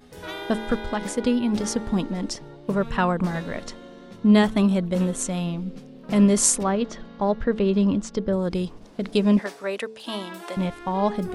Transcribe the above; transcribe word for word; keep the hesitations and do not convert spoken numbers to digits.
of perplexity and disappointment overpowered Margaret. Nothing had been the same, and this slight, all-pervading instability had given her greater pain than if all had been